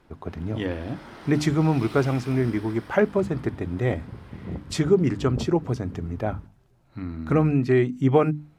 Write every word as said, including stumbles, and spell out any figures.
였거든요. 예. 근데 지금은 물가 상승률 미국이 팔 퍼센트대인데 지금 일 점 칠오 퍼센트입니다. 음. 그럼 이제 이번